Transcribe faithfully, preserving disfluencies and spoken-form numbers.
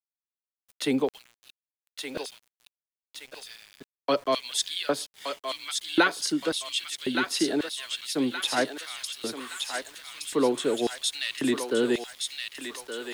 tænke over, tænke over, tænke over. Og, og måske også og, og måske lang tid, der synes jeg, det er irriterende, at jeg som typecast, som type, få lov til at råbe lidt stadigvæk. Lidt stadigvæk.